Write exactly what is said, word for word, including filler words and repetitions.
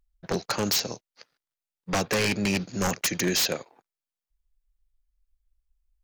Council, but they need not to do so.